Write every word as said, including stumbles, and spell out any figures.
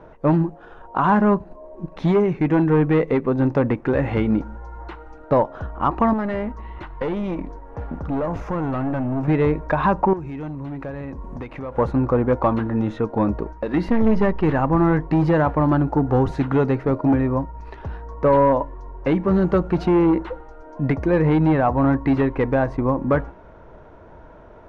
ଏବଂ ଆର କିଏ ହିରୋଇନ୍ ରହିବେ ଏ ପର୍ଯ୍ୟନ୍ତ ଡିକ୍ଲେୟାର ହେଇନି। ତ ଆପଣମାନେ ଏଇ ଲଭ୍ ଫର୍ ଲଣ୍ଡନ ମୁଭିରେ କାହାକୁ ହିରୋଇନ୍ ଭୂମିକାରେ ଦେଖିବା ପସନ୍ଦ କରିବେ କମେଣ୍ଟରେ ନିଶ୍ଚୟ କୁହନ୍ତୁ। ରିସେଣ୍ଟଲି ଯାହାକି ରାବଣର ଟିଜର ଆପଣମାନଙ୍କୁ ବହୁତ ଶୀଘ୍ର ଦେଖିବାକୁ ମିଳିବ। ତ ଏଇ ପର୍ଯ୍ୟନ୍ତ କିଛି ଡିକ୍ଲେୟାର ହେଇନି ରାବଣର ଟିଜର କେବେ ଆସିବ, ବଟ୍